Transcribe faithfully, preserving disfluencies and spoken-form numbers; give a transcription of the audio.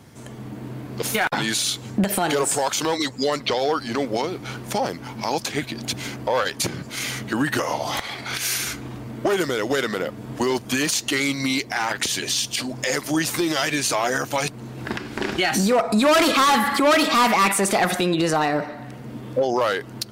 The yeah. funnies. The funnies. Get approximately one dollar. You know what? Fine. I'll take it. All right. Here we go. Wait a minute. Wait a minute. Will this gain me access to everything I desire if I... Yes. You you already have you already have access to everything you desire. Oh, right.